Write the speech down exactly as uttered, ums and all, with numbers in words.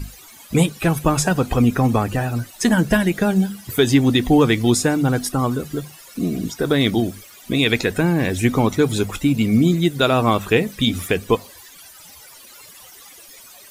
Mais quand vous pensez à votre premier compte bancaire, tu sais, dans le temps à l'école, là, vous faisiez vos dépôts avec vos scènes dans la petite enveloppe, là. Hum, c'était bien beau. Mais avec le temps, ce vieux compte-là vous a coûté des milliers de dollars en frais, puis vous faites pas.